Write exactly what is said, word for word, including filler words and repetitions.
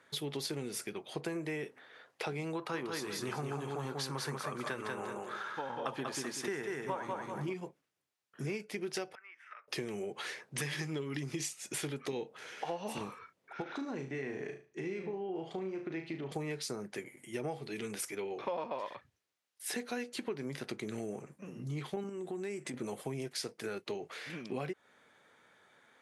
仕事してるんですけど、古典で多言語対応して日本語に翻訳しませんかみたいなのをアピールしていて、日本ネイティブジャパニーズだっていうのを前面の売りにすると、国内で英語を翻訳できる翻訳者なんて山ほどいるんですけど、世界規模で見た時の日本語ネイティブの翻訳者ってなると割